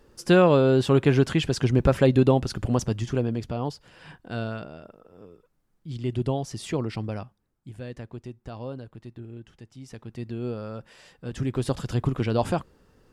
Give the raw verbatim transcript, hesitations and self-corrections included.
euh, sur lequel je triche parce que je mets pas Fly dedans, parce que pour moi c'est pas du tout la même expérience. Euh, il est dedans, c'est sûr, le Shambhala. Il va être à côté de Taron, à côté de Toutatis, à côté de euh, euh, tous les coasters très très cool que j'adore faire.